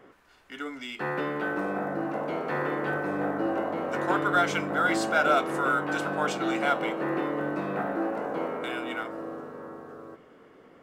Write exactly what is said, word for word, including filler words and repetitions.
You're doing the, the chord progression very sped up for disproportionately happy.